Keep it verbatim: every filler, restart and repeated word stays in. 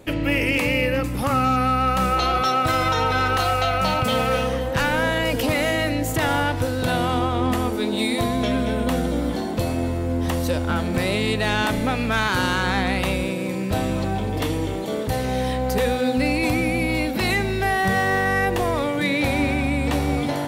Been apart. I can't stop loving you, so I made up my mind to leave in memory